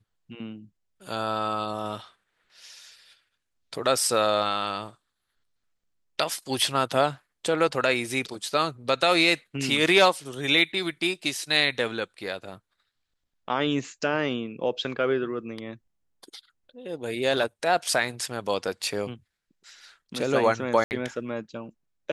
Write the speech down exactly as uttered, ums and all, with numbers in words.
हम्म। आ, थोड़ा सा टफ पूछना था। चलो थोड़ा इजी पूछता हूँ, बताओ ये हम्म। थियरी ऑफ रिलेटिविटी किसने डेवलप किया था? आइंस्टाइन, ऑप्शन का भी जरूरत नहीं है। ए भैया, लगता है आप साइंस में बहुत अच्छे हो। हम्म, मैं चलो साइंस वन में हिस्ट्री में पॉइंट सब में अच्छा हूँ।